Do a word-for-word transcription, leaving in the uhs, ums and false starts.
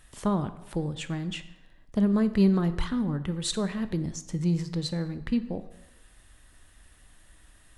thought, foolish wretch, that it might be in my power to restore happiness to these deserving people.